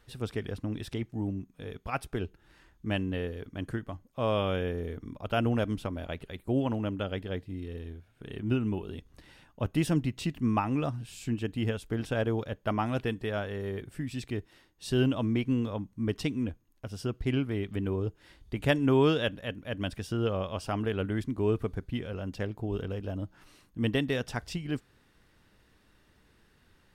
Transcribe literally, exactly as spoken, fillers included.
så forskellige sådan nogle escape room øh, brætspil, man, øh, man køber. Og, øh, og der er nogle af dem, som er rigtig, rigtig gode, og nogle af dem, der er rigtig, rigtig øh, middelmådige. Og det, som de tit mangler, synes jeg, de her spil, så er det jo, at der mangler den der øh, fysiske sidden og mikken og med tingene. Altså sidde og pille ved, ved noget. Det kan noget, at, at, at man skal sidde og, og samle eller løse en gåde på papir, eller en talkode, eller et eller andet. Men den der taktile